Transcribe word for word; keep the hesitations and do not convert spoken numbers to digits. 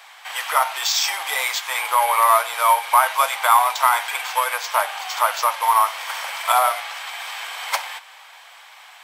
You've got this shoegaze thing going on, you know, My Bloody Valentine, Pink Floyd type type stuff going on. Um,